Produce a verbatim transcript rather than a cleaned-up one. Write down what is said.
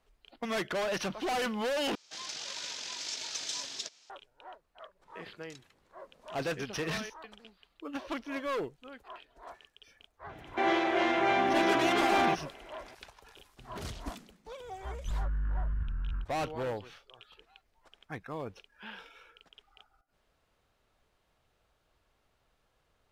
Oh my god, it's a flying wolf! F nine. Identity. Where the fuck did it go? Look. Bad oh, wolf. Oh, shit. My god.